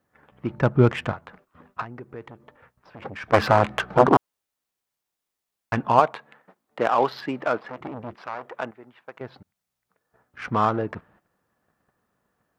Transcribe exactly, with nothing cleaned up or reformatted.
liegt der Bürgstadt, eingebettet zwischen Spessart und ein Ort, der aussieht, als hätte ihn die Zeit ein wenig vergessen. Schmale